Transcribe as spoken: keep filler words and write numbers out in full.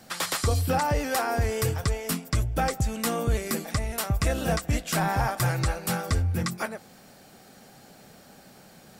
Go fly you away, you bite to no way. Get left be trap and now